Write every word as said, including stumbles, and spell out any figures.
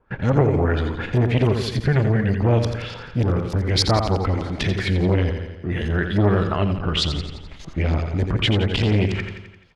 Everyone wears them. And if you don't, if you're not wearing your gloves, you know, the Gestapo comes and takes you away. You're, you're an unperson. Yeah, and they put you in a cage.